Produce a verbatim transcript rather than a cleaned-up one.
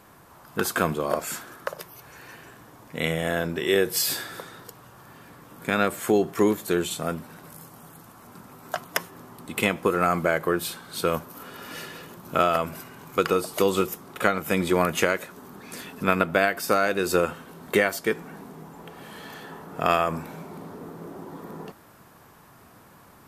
this comes off, and it's kind of foolproof. There's uh, you can't put it on backwards, so um, but those those are the kind of things you want to check. And on the back side is a gasket. Um,